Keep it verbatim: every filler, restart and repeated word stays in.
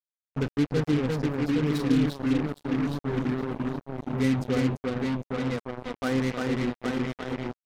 The frequency of stimulation is gains gains gains gains fire fire fire